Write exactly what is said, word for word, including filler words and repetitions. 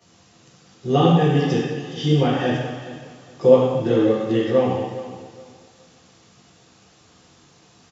Lam admitted he might have got the date wrong.